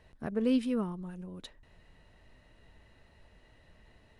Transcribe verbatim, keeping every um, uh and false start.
I believe you are, my lord.